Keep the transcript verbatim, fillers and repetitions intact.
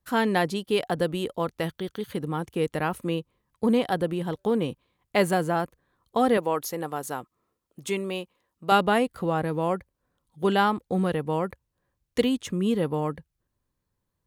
خان ناجی کے ادبی اور تحقیقی خدمات کے اعتراف میں انہیں ادبی حلقوں نے اعزازات اور ایوارڈ سے نوازا جن میں بابائے کھوار ایوارڈ، غلام عمر ایوارڈ، تریچ میر ایوارڈ